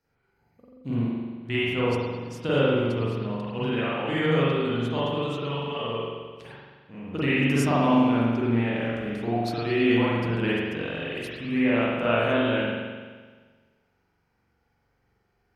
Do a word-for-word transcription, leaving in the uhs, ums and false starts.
Mm. Vi får stöd under tvåtusen och det har vi ju hört nu snart tvåtusen mm. och det är lite samma momentum med P två också. Det har inte direkt eh, exploderat där heller.